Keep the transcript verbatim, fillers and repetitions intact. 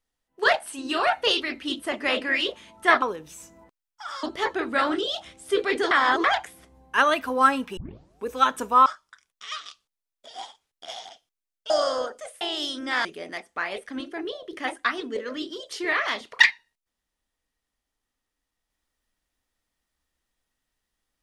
What's your favorite pizza, Gregory? Double olives. Oh, pepperoni? Super deluxe? I like Hawaiian pizza with lots of olives. Oh, just saying. Uh, again, that's bias coming from me because I literally eat trash.